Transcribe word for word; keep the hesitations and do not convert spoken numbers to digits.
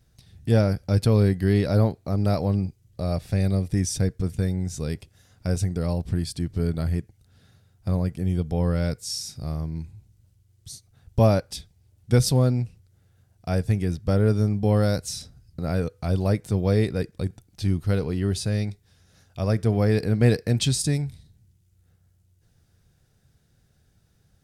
Yeah, I totally agree. I don't. I'm not one uh, fan of these type of things. Like, I just think they're all pretty stupid. I hate. I don't like any of the Borats. Um, but this one, I think, is better than Borats, and I I like the way, like like to credit what you were saying. I like the way, and it made it interesting.